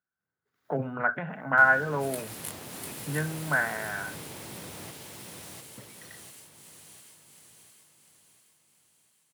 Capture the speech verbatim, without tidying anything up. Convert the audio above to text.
Cùng là cái hạng bài đó luôn. Nhưng mà